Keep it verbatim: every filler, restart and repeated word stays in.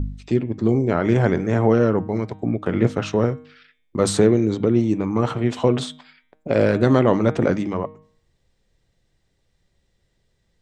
كتير بتلومني عليها لأنها هواية ربما تكون مكلفة شوية، بس هي بالنسبة لي دمها خفيف خالص. آه، جمع العملات القديمة بقى.